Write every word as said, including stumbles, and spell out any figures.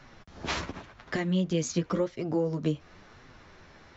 комедия свекровь и голуби